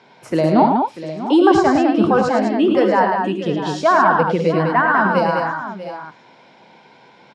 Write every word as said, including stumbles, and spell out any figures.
אצלנו, עם השנים ככל שאני גדלתי כאישה וכבן אדם,